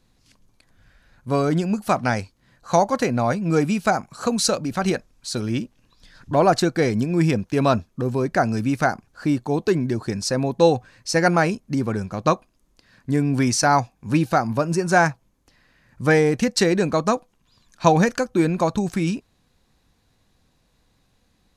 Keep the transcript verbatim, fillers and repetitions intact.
Với những mức phạt này, khó có thể nói người vi phạm không sợ bị phát hiện, xử lý. Đó là chưa kể những nguy hiểm tiềm ẩn đối với cả người vi phạm khi cố tình điều khiển xe mô tô, xe gắn máy đi vào đường cao tốc. Nhưng vì sao vi phạm vẫn diễn ra? Về thiết chế đường cao tốc, hầu hết các tuyến có thu phí